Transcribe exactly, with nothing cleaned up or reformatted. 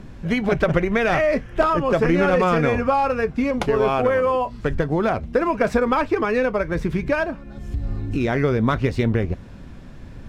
Tipo esta primera Estamos, esta señores, primera mano. En el bar de Tiempo Qué de bárbaro. Juego. Espectacular. ¿Tenemos que hacer magia mañana para clasificar? Y algo de magia siempre hay que